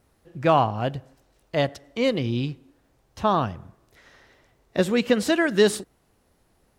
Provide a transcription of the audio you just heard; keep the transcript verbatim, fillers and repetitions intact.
God at any time. As we consider this